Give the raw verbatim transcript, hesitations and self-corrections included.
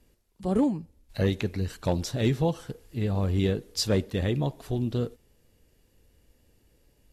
Warum? Eigentlich ganz einfach. Ich habe hier eine zweite Heimat gefunden.